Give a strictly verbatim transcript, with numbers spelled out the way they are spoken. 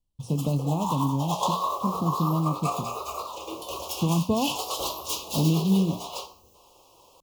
Sur cette base-là, d'améliorer tout le fonctionnement de l'entreprise. Sur un port, on est venu